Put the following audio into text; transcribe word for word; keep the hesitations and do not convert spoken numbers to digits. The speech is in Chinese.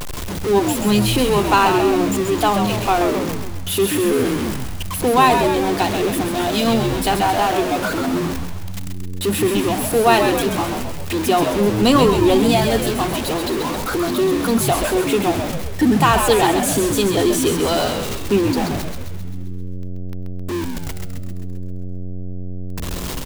我没去过巴黎，我不知道那块儿就是户外的那种感觉是什么样，因为我们加拿大这边可能就是那种户外的地方比较没有人烟的地方比较多，可能就是更享受这种跟大自然亲近的一些个运动。